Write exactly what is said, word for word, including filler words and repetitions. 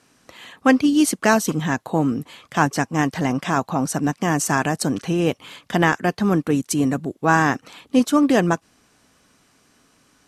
วันที่ยี่สิบเก้าสิงหาคมข่าวจากงานแถลงข่าวของสำนักงานสารสนเทศคณะรัฐมนตรีจีนระบุว่าในช่วงเดือนมก